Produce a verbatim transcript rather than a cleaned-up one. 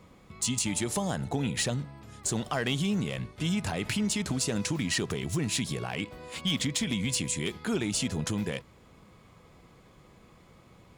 其解决方案供应商从二零一一年第一台拼接图像处理设备问世以来，一直致力于解决各类系统中的